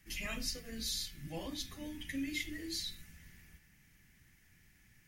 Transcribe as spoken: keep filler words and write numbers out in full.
councillors was called commissioners?